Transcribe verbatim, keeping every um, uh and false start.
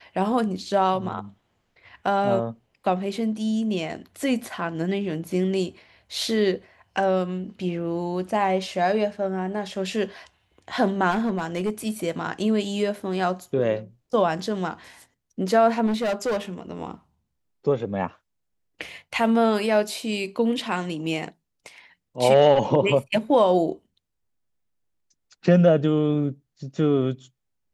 然后你知道吗？嗯呃，嗯管培生第一年最惨的那种经历是，嗯，比如在十二月份啊，那时候是很忙很忙的一个季节嘛，因为一月份要做对，做完证嘛。你知道他们是要做什么的吗？做什么呀？他们要去工厂里面去取那哦，些货物。真的就就就